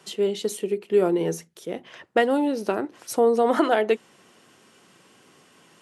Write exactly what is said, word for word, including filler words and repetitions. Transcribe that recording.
alışverişe sürüklüyor ne yazık ki. Ben o yüzden son zamanlarda